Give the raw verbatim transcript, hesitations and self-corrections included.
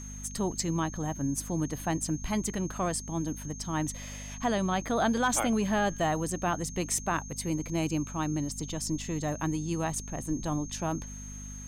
to talk to Michael Evans, former Defence and Pentagon correspondent for The Times. Hello, Michael. And the last Hi. thing we heard there was about this big spat between the Canadian Prime Minister Justin Trudeau and the U S President Donald Trump.